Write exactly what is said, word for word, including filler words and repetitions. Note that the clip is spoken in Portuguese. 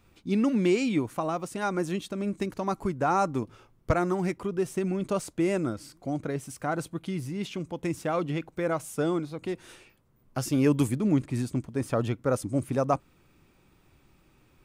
E no meio falava assim, ah, mas a gente também tem que tomar cuidado para não recrudescer muito as penas contra esses caras, porque existe um potencial de recuperação, não sei o quê. Assim, eu duvido muito que exista um potencial de recuperação. Bom, filha da...